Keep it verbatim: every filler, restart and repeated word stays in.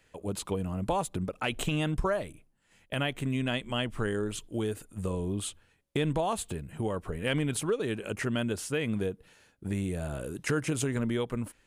what's going on in Boston. But I can pray, and I can unite my prayers with those in Boston who are praying. I mean, it's really a, a tremendous thing that the uh, churches are going to be open